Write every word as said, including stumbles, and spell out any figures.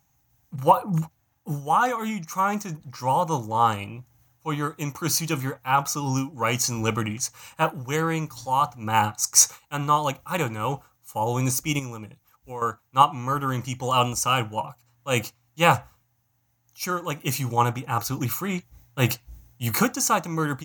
what? Why are you trying to draw the line for your in pursuit of your absolute rights and liberties at wearing cloth masks and not, like, I don't know, following the speeding limit or not murdering people out on the sidewalk? Like, yeah, sure, like, if you want to be absolutely free, like, you could decide to murder